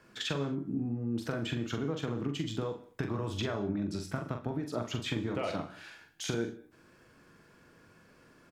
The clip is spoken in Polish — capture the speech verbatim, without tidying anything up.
Chciałem, starałem się nie przerywać, ale wrócić do tego rozdziału między startupowiec a przedsiębiorca. Tak. Czy